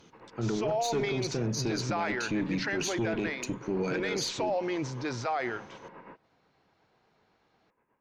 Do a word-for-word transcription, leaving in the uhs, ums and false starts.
Under Saul what circumstances means desired. Might you be translate that name. To provide the name Saul food? Means desired.